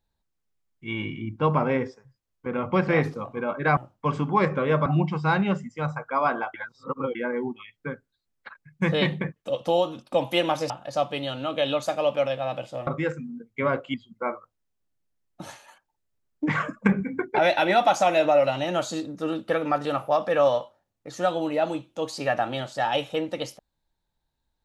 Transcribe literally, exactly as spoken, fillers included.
y, y top a veces. Pero después eso, pero era, por supuesto, había para muchos años y encima sacaba la probabilidad de uno, ¿viste? Sí, tú, tú confirmas esa, esa opinión, ¿no? Que el LoL saca lo peor de cada persona. Partidas en donde que va aquí insultando. A ver, a mí me ha pasado en el Valorant, ¿eh? No sé, tú creo que más de yo no has jugado, pero es una comunidad muy tóxica también. O sea, hay gente que está